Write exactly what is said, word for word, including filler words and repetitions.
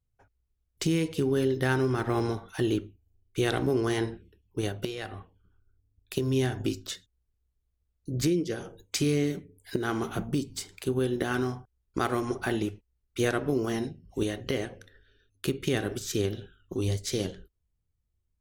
Tye ki wel dano maromo alip pyerabongwen wi abiro ki mia abic. Jinja tye namba abic ki wel dano maromo alip pyerabongwen wi adek ki pyerabicel wi acel.